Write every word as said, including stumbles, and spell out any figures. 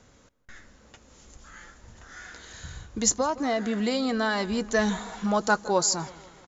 бесплатные объявления на авито мотокоса